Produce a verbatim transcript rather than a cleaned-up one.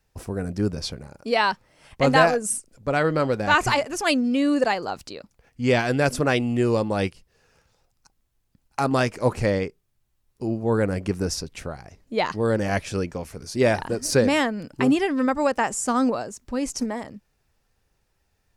if we're going to do this or not. Yeah. But and that, that was... But I remember that. That's, I, that's when I knew that I loved you. Yeah, and that's when I knew I'm like... I'm like, okay, we're going to give this a try. Yeah. We're going to actually go for this. Yeah, yeah. That's it. Man, I need to remember what that song was. Boys to Men.